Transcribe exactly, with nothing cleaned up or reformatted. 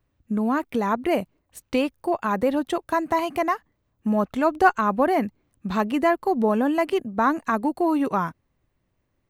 ᱱᱚᱶᱟ ᱠᱞᱟᱵ ᱨᱮ ᱥᱴᱮᱜ ᱠᱚ ᱟᱫᱮᱨ ᱚᱪᱚᱜ ᱠᱟᱱ ᱛᱟᱦᱮᱸ ᱠᱟᱱᱟ ᱢᱚᱛᱞᱚᱵ ᱫᱚ ᱟᱵᱚᱨᱮᱱ ᱵᱷᱟᱹᱜᱤᱫᱟᱨ ᱠᱚ ᱵᱚᱞᱚᱱ ᱞᱟᱹᱜᱤᱫ ᱵᱟᱝ ᱟᱹᱜᱩ ᱠᱚ ᱦᱩᱭᱩᱜᱼᱟ ᱾